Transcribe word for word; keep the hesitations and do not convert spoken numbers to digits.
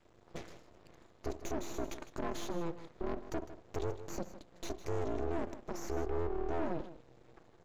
Тут чуть-чуть крашеная, но тут тридцать четыре лет, последний бой.